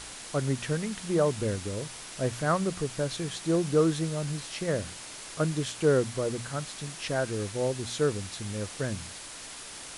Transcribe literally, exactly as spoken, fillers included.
On returning to the albergo, I found the professor still dozing on his chair, undisturbed by the constant chatter of all the servants and their friends.